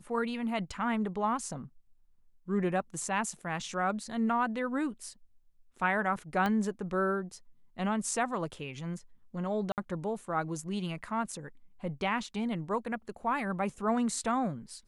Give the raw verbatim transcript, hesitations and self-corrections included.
before it even had time to blossom, rooted up the sassafras shrubs and gnawed their roots, fired off guns at the birds, and on several occasions, when old Doctor Bullfrog was leading a concert, had dashed in and broken up the choir by throwing stones.